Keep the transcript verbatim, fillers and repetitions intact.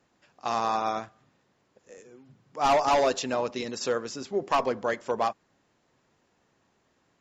Uh, I'll, I'll let you know at the end of services. We'll probably break for about